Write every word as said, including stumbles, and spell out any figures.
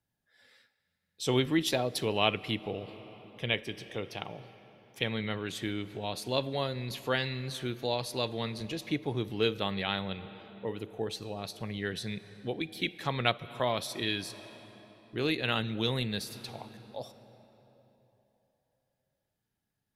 So we've reached out to a lot of people connected to Kotal, family members who've lost loved ones, friends who've lost loved ones, and just people who've lived on the island over the course of the last twenty years. And what we keep coming up across is really an unwillingness to talk.